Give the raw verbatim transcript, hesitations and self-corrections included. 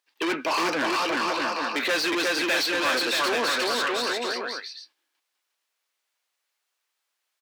It would bother me because it was the best part of the story.